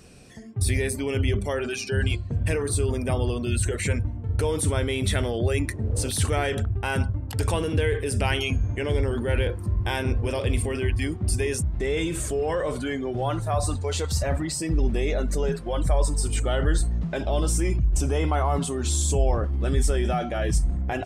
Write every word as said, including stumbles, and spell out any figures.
So you guys do want to be a part of this journey, head over to the link down below in the description, go into my main channel link, subscribe, and the content there is banging. You're not going to regret it. And without any further ado, today is day four of doing one thousand push-ups every single day until I hit one thousand subscribers. And honestly, today my arms were sore. Let me tell you that, guys. And